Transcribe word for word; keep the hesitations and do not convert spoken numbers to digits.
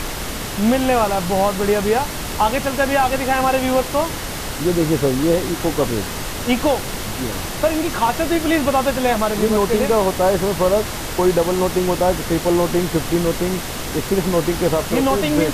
मिलने वाला है। बहुत बढ़िया भैया, आगे चलते भैया, आगे दिखाएं हमारे व्यूअर्स को। ये देखिए सर, ये है इको का पेड़। इको सर, इनकी खासियत भी प्लीज बताते चले हमारे व्यूअर्स। नोटिंग का होता है इसमें फर्क, कोई डबल नोटिंग होता है, triple noting, fifty noting, six noting के हिसाब से।